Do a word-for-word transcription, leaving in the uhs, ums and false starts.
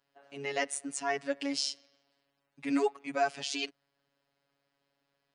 in der letzten Zeit wirklich genug über verschiedene